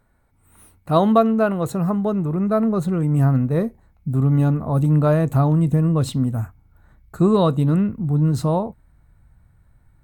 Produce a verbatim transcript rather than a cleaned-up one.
다운받는다는 것은 한번 누른다는 것을 의미하는데 누르면 어딘가에 다운이 되는 것입니다. 그 어디는 문서,